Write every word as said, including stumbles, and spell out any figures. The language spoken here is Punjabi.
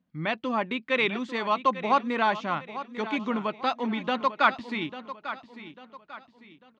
ਮੈਂ ਤੁਹਾਡੀ ਘਰੇਲੂ ਸੇਵਾ ਤੋਂ ਬਹੁਤ ਨਿਰਾਸ਼ ਹਾਂ ਕਿਉਂਕਿ ਗੁਣਵੱਤਾ ਉਮੀਦਾਂ ਤੋਂ ਘੱਟ ਸੀ।